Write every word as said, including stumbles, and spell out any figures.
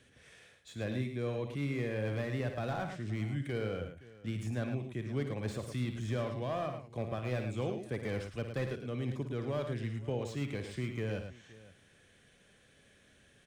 sur la Ligue de hockey euh, Valley-Appalaches. J'ai vu que les Dynamos de Kedgewick avaient sorti plusieurs joueurs comparés à nous autres. Fait que je pourrais peut-être nommer une couple de joueurs que j'ai vu passer, que je sais que